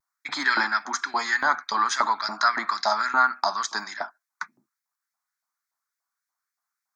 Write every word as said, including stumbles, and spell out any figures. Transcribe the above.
Kirolen apustu gehienak Tolosako Kantabriko tabernan adosten dira.